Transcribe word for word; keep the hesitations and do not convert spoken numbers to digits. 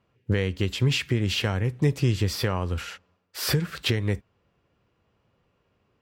ve geçmiş bir işaret neticesi alır. Sırf cennet